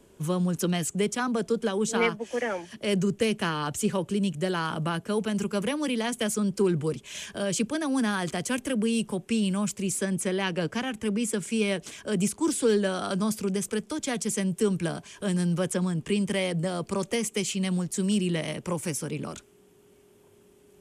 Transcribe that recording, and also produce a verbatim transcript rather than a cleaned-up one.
Vă mulțumesc. Deci am bătut la ușa Eduteca Psihoclinic de la Bacău, pentru că vremurile astea sunt tulburi. Și până una alta, ce ar trebui copiii noștri să înțeleagă? Care ar trebui să fie discursul nostru despre tot ceea ce se întâmplă în învățământ, printre proteste și nemulțumirile profesorilor?